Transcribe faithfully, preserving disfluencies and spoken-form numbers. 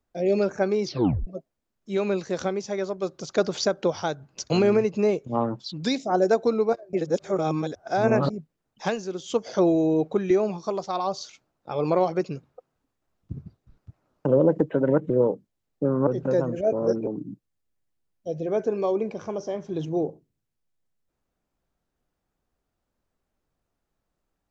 يوم الخميس يوم الخميس هاجي اظبط التاسكات في سبت وحد، هم يومين اتنين. آه. ضيف على ده كله بقى انا آه. في هنزل الصبح وكل يوم هخلص على العصر قبل ما اروح بيتنا. خلي بالك التدريبات جو التدريبات تدريبات المقاولين كان خمس ايام في الاسبوع.